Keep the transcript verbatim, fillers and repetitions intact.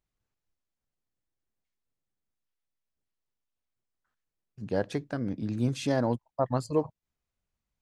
Gerçekten mi? İlginç yani. O zamanlar nasıl robot?